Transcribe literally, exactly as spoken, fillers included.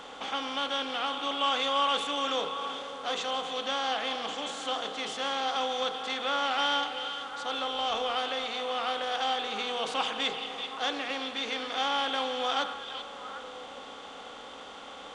محمدًا عبد الله ورسوله أشرف داع خص ائتساء واتباعا صلى الله عليه وعلى آله وصحبه أنعم بهم آلا وأكرم